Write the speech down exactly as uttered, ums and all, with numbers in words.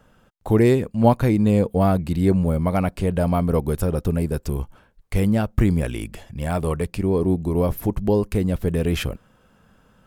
Kũrĩ mwaka-inĩ wa ngiri ĩmwe magana kenda ma mĩrongo ĩtandatũ na ithatũ, Kenya Premier League nĩ yathondekirwo rungu rwa Football Kenya Federation.